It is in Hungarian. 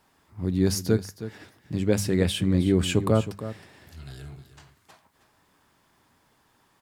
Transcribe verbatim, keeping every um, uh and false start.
hogy jöztök, és beszélgessünk még jó sokat.